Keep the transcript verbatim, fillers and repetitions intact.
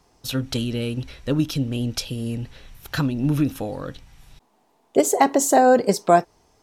or dating that we can maintain coming moving forward. This episode is brought